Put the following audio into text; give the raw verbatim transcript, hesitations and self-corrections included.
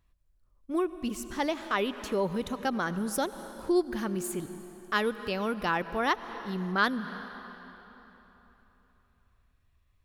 মোৰ পিছফালে শাৰীত থিয় হৈ থকা মানুহজন খুব ঘামিছিল আৰু তেওঁৰ গাৰ পৰা ইমান